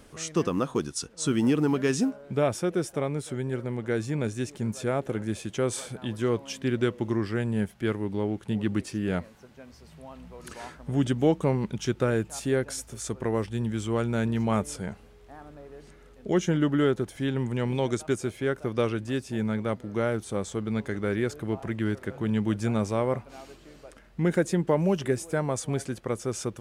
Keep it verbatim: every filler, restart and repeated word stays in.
Что там находится? Сувенирный магазин? Да, с этой стороны сувенирный магазин, а здесь кинотеатр, где сейчас идет четыре дэ погружение в первую главу книги «Бытия». Вуди Боком читает текст в сопровождении визуальной анимации. Очень люблю этот фильм, в нем много спецэффектов, даже дети иногда пугаются, особенно когда резко выпрыгивает какой-нибудь динозавр. Мы хотим помочь гостям осмыслить процесс сотворения.